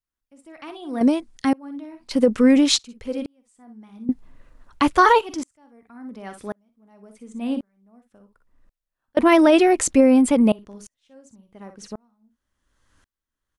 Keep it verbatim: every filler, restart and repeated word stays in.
Is there any limit, I wonder, to the brutish stupidity of some men? I thought I had discovered Armadale's limit when I was his neighbor in Norfolk, but my later experience at Naples shows me that I was wrong.